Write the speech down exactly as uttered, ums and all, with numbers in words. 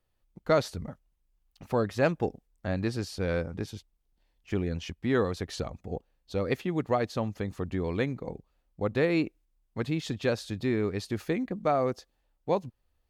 customer. For example, and this is uh, this is Julian Shapiro's example. So if you would write something for Duolingo, what they what he suggests to do is to think about what